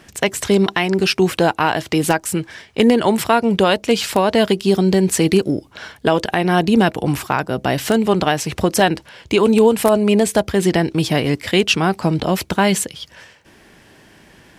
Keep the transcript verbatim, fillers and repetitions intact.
extrem eingestufte AfD Sachsen in den Umfragen deutlich vor der regierenden C D U. Laut einer D I M A P-Umfrage bei fünfunddreißig Prozent. Die Union von Ministerpräsident Michael Kretschmer kommt auf dreißig.